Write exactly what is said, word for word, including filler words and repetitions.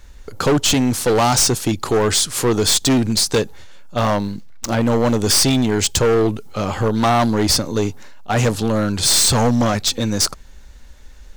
coaching philosophy course for the students that um, I know one of the seniors told uh, her mom recently, I have learned so much in this